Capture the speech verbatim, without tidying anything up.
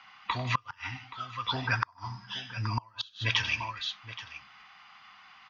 Paul Verlaine, Paul Verlaine, Paul Gauguin, Paul Gauguin, Morris Maeterlinck, Morris Maeterlinck.